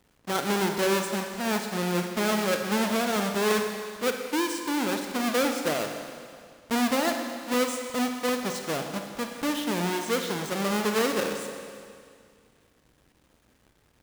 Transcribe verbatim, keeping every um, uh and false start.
Not many days had passed when we found that we had on board what few steamers can boast of, and that was an orchestra of professional musicians among the waiters.